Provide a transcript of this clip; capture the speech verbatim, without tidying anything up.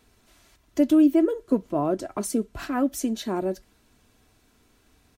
Dydw i ddim yn gwybod os yw pawb sy'n siarad